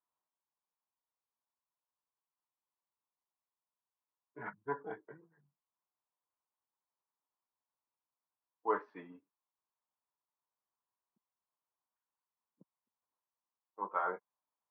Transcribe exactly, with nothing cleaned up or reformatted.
Pues sí, total.